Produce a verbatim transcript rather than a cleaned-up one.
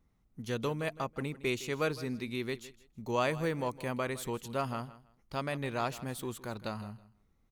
ਜਦੋਂ ਮੈਂ ਆਪਣੀ ਪੇਸ਼ੇਵਰ ਜ਼ਿੰਦਗੀ ਵਿੱਚ ਗੁਆਏ ਹੋਏ ਮੌਕਿਆਂ ਬਾਰੇ ਸੋਚਦਾ ਹਾਂ ਤਾਂ ਮੈਂ ਨਿਰਾਸ਼ ਮਹਿਸੂਸ ਕਰਦਾ ਹਾਂ।